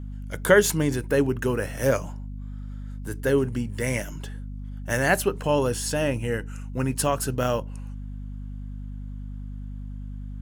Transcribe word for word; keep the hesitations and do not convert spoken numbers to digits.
A curse means that they would go to hell, that they would be damned. And that's what Paul is saying here when he talks about